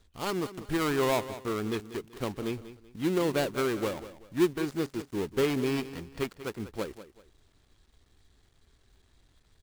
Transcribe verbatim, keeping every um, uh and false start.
I'm the superior officer in this ship's company. You know that very well. Your business is to obey me and take second place.